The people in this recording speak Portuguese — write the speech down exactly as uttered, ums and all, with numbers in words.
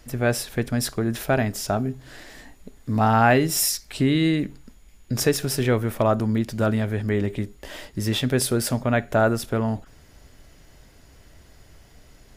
tivesse feito uma escolha diferente, sabe? Mas que... Não sei se você já ouviu falar do mito da linha vermelha, que existem pessoas que são conectadas pelo...